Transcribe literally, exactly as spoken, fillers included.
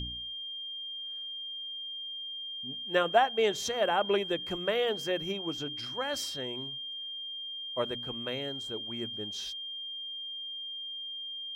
Now, that being said, I believe the commands that he was addressing are the commands that we have been studying.